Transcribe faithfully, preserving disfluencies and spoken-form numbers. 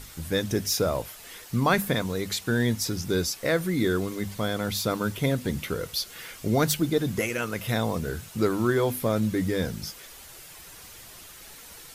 event itself. My family experiences this every year when we plan our summer camping trips. Once we get a date on the calendar, the real fun begins.